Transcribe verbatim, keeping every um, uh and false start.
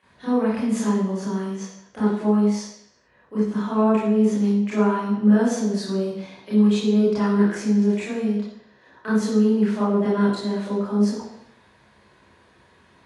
How reconcile those eyes, that voice, with the hard reasoning, dry, merciless way in which he laid down axioms of trade, and serenely followed them out to their full consequence?